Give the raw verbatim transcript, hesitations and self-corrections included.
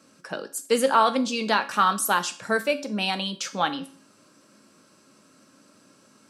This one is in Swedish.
codes. Visit olive and june dot com slash perfect manny twenty.